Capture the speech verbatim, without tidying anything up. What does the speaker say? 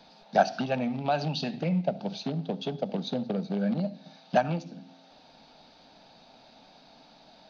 aspiran en más de un setenta por ciento, ochenta por ciento de la ciudadanía, la nuestra.